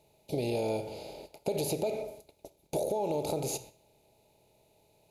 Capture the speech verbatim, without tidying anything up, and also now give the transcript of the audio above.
Mais euh, en fait, je sais pas pourquoi on est en train de